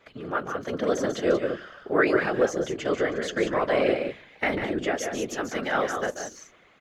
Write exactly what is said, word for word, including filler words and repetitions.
and you want something to listen to, or you have listened to children scream all day and you just need something else that's